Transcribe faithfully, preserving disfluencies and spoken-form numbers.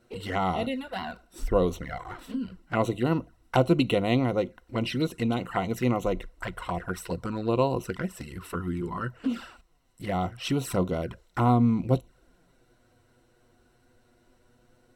Yeah. I didn't know that. Throws me off. Mm. And I was like, you're at the beginning, I like, when she was in that crying scene, I was like, I caught her slipping a little. I was like, I see you for who you are. Yeah, she was so good. Um, what?